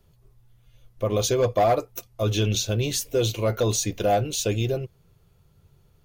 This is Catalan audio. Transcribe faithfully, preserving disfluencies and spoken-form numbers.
Per la seva part, els jansenistes recalcitrants seguiren